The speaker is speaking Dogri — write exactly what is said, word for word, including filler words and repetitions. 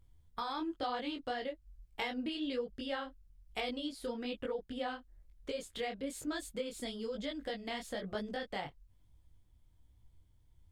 आमतौरें पर एंबिल्योपिया, एनिसोमेट्रोपिया ते स्ट्रैबिस्मस दे संयोजन कन्नै सरबंधत ऐ।